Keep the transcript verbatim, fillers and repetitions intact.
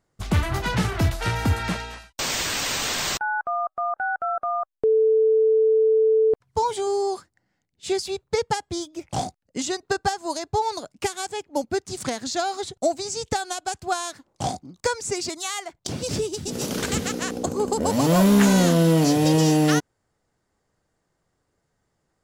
Bonjour, je suis Peppa Pig. Je ne peux pas vous répondre car avec mon petit frère Georges, on visite un abattoir. Comme c'est génial.